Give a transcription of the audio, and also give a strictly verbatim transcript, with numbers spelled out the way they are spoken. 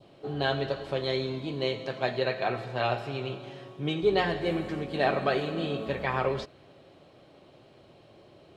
nami takufanya ingine takajira ka alfu thalathini mingine hadia mitumikile arobaini katika harusi